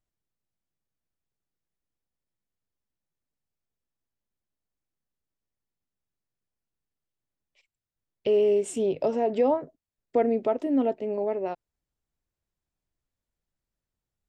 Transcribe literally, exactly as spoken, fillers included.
Eh, sí, o sea, yo por mi parte no la tengo guardada.